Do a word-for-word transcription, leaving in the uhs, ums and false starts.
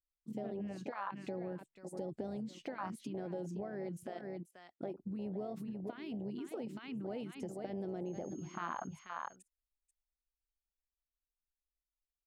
feeling stressed or we're still feeling stressed, you know, those words that like we will we find, we easily find ways to spend the money that we have.